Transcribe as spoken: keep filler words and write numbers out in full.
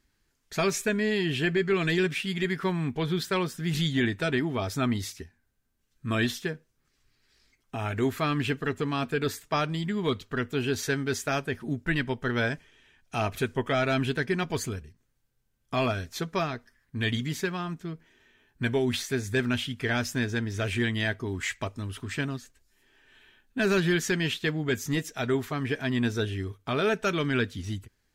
Psal jste mi, že by bylo nejlepší, kdybychom pozůstalost vyřídili tady u vás na místě. No jistě. A doufám, že proto máte dost pádný důvod, protože jsem ve státech úplně poprvé a předpokládám, že taky naposledy. Ale co pak, nelíbí se vám tu? Nebo už jste zde v naší krásné zemi zažil nějakou špatnou zkušenost? Nezažil jsem ještě vůbec nic a doufám, že ani nezažiju, ale letadlo mi letí zítra.